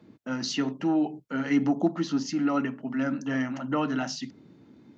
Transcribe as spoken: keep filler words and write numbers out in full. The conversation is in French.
euh, surtout euh, et beaucoup plus aussi lors des problèmes, de, lors de la sécurité.